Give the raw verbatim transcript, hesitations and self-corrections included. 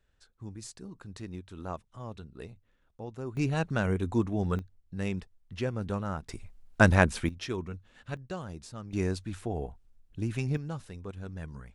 whom he still continued to love ardently, although he had married a good woman named Gemma Donati, and had three children, had died some years before, leaving him nothing but her memory.